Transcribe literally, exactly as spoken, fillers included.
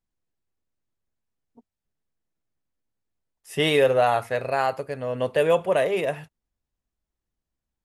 Sí, verdad, hace rato que no, no te veo por ahí. ah.